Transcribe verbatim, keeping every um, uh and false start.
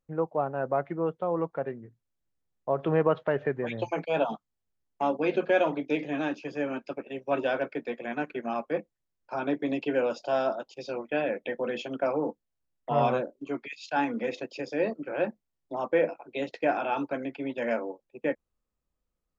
इन लोग को आना है, बाकी व्यवस्था वो लोग करेंगे और तुम्हें बस पैसे वही देने तो हैं। मैं कह रहा हूँ। हाँ वही तो कह रहा हूँ कि देख लेना अच्छे से, मतलब एक बार जा करके देख लेना कि वहाँ पे खाने पीने की व्यवस्था अच्छे से हो जाए, डेकोरेशन का हो। और हाँ जो गेस्ट आए गेस्ट अच्छे से जो है वहाँ पे गेस्ट के आराम करने की भी जगह हो, ठीक है।